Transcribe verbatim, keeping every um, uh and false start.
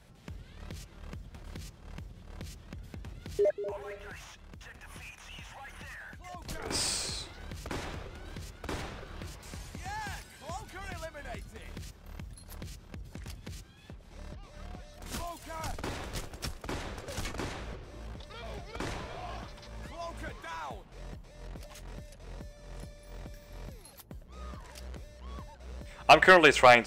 Yes. Yeah, Cloaker eliminated. Cloaker. Cloaker down. I'm currently trying